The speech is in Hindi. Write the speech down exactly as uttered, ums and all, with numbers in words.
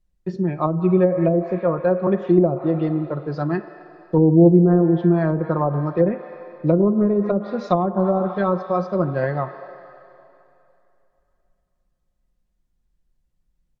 इसमें आठ जीबी लाइट से क्या होता है, थोड़ी फील आती है गेमिंग करते समय, तो वो भी मैं उसमें ऐड करवा दूंगा तेरे। लगभग मेरे हिसाब से साठ हजार के आसपास का बन जाएगा।